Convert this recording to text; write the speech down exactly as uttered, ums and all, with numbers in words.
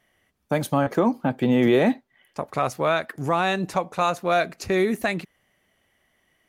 Thanks, Michael. Happy New Year. Top class work. Ryan, top class work too. Thank you.